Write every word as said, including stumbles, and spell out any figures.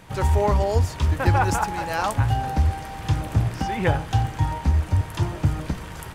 After four holes, you're giving this to me now? See ya.